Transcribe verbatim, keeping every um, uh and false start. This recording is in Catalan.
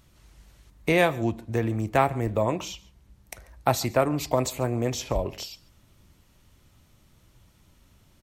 He hagut de limitar-me, doncs, a citar uns quants fragments solts.